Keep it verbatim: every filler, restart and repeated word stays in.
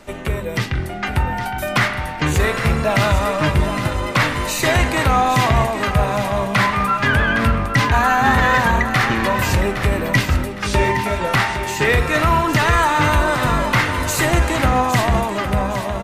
Shake it down, shake it all around. I'm gonna shake it up, shake it up, shake it on down, shake it all around.